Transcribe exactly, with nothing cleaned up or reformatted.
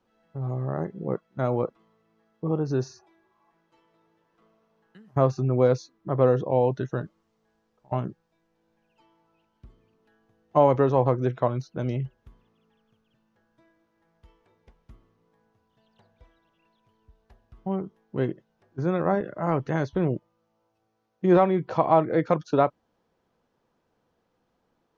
Alright, what now what? What is this? House in the West. My brother's all different. On Oh, my brother's all have different callings than me. What? Wait, isn't it right? Oh damn, it's been because I don't even caught I caught up to that